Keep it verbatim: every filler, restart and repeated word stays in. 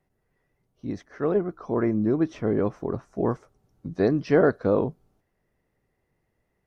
He is currently recording new material for the fourth Then Jericho!